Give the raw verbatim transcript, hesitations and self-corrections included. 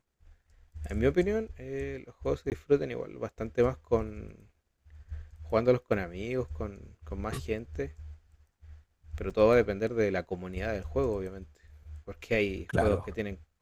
En mi opinión, eh, los juegos se disfrutan igual, bastante más con jugándolos con amigos, con, con más gente, pero todo va a depender de la comunidad del juego, obviamente. Porque hay juegos que Claro, tienen